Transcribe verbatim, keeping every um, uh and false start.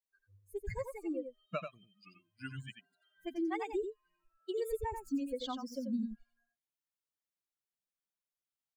C'est très sérieux. Pardon, je, je vous écoute. C'est une maladie. Il ne sait pas estimer ses chances de survie.